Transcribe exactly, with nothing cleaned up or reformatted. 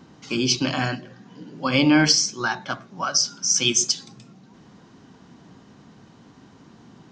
Kashner and Weiner's laptop was seized.